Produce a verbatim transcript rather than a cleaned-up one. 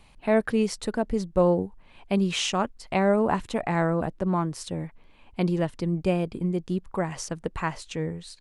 Heracles took up his bow, and he shot arrow after arrow at the monster, and he left him dead in the deep grass of the pastures.